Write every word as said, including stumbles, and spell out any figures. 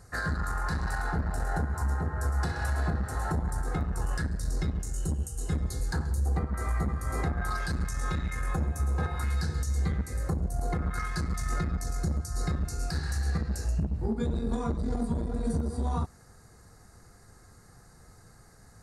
Vous bénévoles qui ont été ce soir.